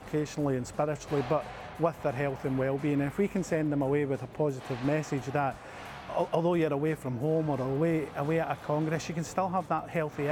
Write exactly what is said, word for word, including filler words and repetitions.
occasionally and spiritually, but with their health and well-being. If we can send them away with a positive message that although you're away from home or away, away at a congress, you can still have that healthy